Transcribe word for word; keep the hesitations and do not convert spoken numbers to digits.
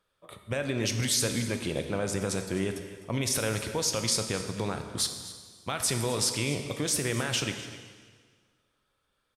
Berlin és Brüsszel ügynökének nevezni vezetőjét, a miniszterelnöki posztra visszatért a Donald Tusk. Marcin Wolski, a köztévé második